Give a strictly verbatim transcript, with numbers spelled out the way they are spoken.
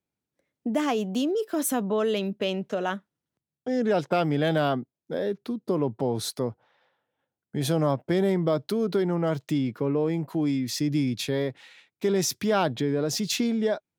Dai, dimmi cosa bolle in pentola. In realtà, Milena, è tutto l'opposto. Mi sono appena imbattuto in un articolo in cui si dice che le spiagge della Sicilia